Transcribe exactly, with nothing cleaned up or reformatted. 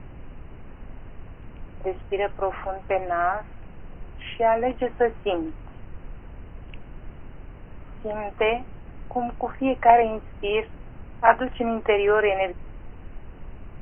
Respiră profund pe nas și alege să simți. Simte cum cu fiecare inspir aduci în interior energie